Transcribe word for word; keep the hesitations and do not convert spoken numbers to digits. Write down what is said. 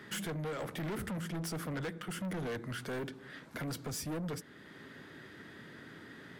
Stände auf die Lüftungsschlitze von elektrischen Geräten stellt, kann es passieren, dass